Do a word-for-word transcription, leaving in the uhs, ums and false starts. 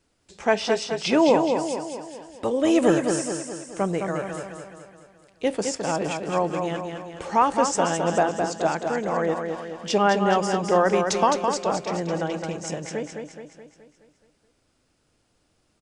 precious jewels, believers from the earth. If a Scottish girl began prophesying about this doctrine, or if John Nelson Darby taught this doctrine in the nineteenth century,